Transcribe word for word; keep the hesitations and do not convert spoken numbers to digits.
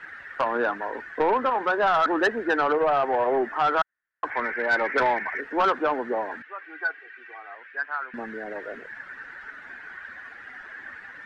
ဆောင်ရမှာဘုံတော့ဘာကြဟိုလက်ရှိကျွန်တော်တို့ကဟိုဖားကားခုနှစ်ဆယ်ကတော့ပြောင်းအောင်ပါလေသူကတော့ပြောင်းကိုပြောင်းအောင်သူကပြောချက်ပြည့်သွားတာကိုပြန်ထားလို့မမြင်ရတော့ပဲ